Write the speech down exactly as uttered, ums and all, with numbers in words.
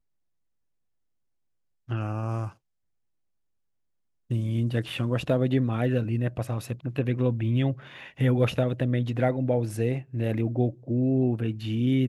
Ah, sim, Jack Chan gostava demais ali, né? Passava sempre na T V Globinho. Eu gostava também de Dragon Ball Z, né? Ali o Goku, o Vegeta.